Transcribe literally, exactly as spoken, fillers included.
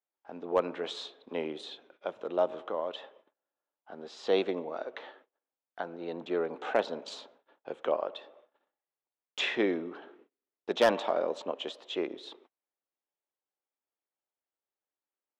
and the wondrous news of the love of God and the saving work and the enduring presence of God to the Gentiles, not just the Jews.